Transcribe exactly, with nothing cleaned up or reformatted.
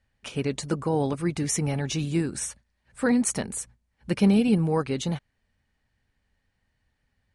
dedicated to the goal of reducing energy use. For instance, the Canadian Mortgage and